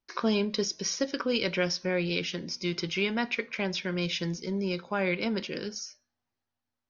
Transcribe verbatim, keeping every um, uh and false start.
claim to specifically address variations due to geometric transformations in the acquired images.